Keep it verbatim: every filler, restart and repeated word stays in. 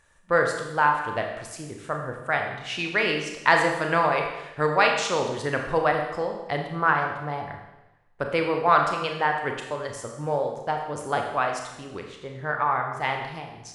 burst of laughter that proceeded from her friend. She raised, as if annoyed, her white shoulders in a poetical and mild manner, but they were wanting in that richfulness of mold that was likewise to be wished in her arms and hands.